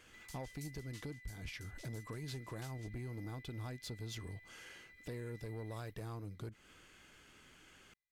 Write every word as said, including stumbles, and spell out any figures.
I'll feed them in good pasture, and their grazing ground will be on the mountain heights of Israel. There they will lie down in good